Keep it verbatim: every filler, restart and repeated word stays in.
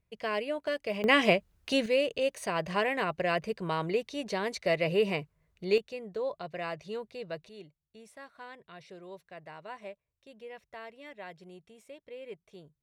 अधिकारियों का कहना है कि वे एक साधारण आपराधिक मामले की जांच कर रहे हैं, लेकिन दो अपराधियों के वकील ईसा खान आशुरोव का दावा है कि गिरफ्तारियां राजनीति से प्रेरित थीं।